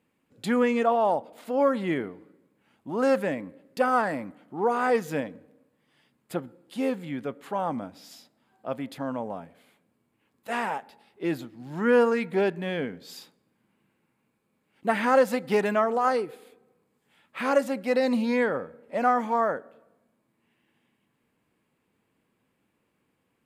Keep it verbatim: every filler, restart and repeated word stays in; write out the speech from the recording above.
doing it all for you, living, dying, rising, to give you the promise of eternal life. That is really good news. Now, how does it get in our life? How does it get in here, in our heart?